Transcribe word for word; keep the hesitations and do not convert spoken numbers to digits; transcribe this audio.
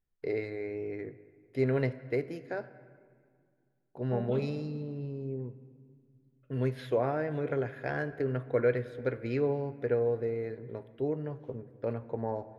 Eh, tiene una estética como Ujú. muy, muy suave, muy relajante, unos colores súper vivos, pero de nocturnos, con tonos como